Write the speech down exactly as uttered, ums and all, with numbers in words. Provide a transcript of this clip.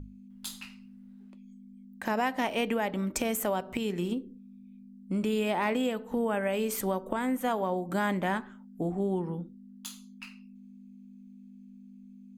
Kabaka Edward Mutesa wa pili ndiye aliyekuwa rais wa kwanza wa Uganda uhuru.